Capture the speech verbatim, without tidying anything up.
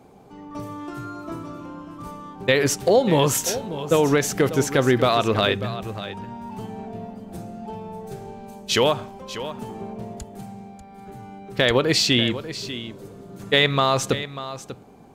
There is almost, there is almost no risk of no discovery risk by of Adelheid. Discovery by Adelheid. Sure, sure. Okay, what is she? Okay, what is she? Game master. Game master.